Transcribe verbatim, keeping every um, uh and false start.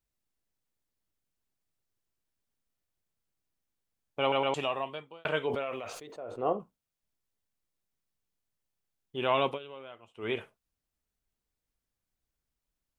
Pero bueno, si lo rompen puedes recuperar las fichas, ¿no? Y luego lo puedes volver a construir.